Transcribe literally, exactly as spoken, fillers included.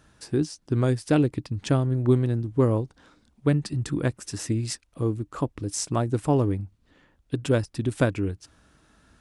The most delicate and charming women in the world went into ecstasies over couplets like the following, addressed to the Federates.